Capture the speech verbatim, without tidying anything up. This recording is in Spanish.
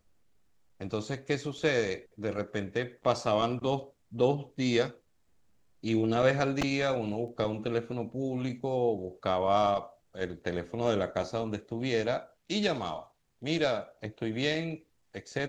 Entonces, ¿qué sucede? De repente pasaban dos, dos días y una vez al día uno buscaba un teléfono público o buscaba el teléfono de la casa donde estuviera y llamaba. Mira, estoy bien, etcétera.